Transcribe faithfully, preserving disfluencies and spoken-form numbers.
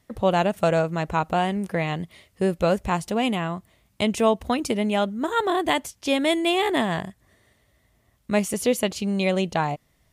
pulled out a photo of my papa and gran, who have both passed away now, and Joel pointed and yelled, "Mama, that's Jim and Nana." My sister said she nearly died.